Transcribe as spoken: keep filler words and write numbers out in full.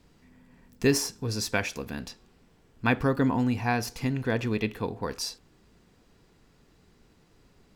This was a special event. My program only has ten graduated cohorts.